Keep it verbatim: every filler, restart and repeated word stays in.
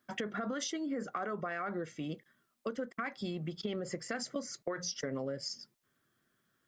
After publishing his autobiography, Ototake became a successful sports journalist.